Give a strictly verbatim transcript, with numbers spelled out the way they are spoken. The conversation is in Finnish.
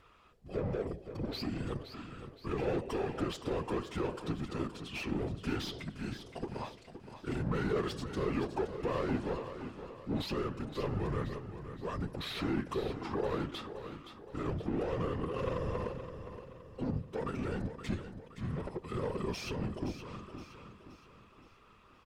Vapaa siihen. Meillä alkaa kestää kaikki aktiviteetit silloin keskiviikkona. Ei me järjestetään joka päivä useampi tämmönen vähän niinku shakeout ride ja jonkunlainen ää, kumppanilenkki. Ja, ja jossa niinku